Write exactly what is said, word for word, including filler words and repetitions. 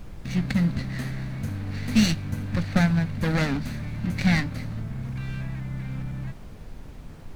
You can't see the form of the rose. You can't.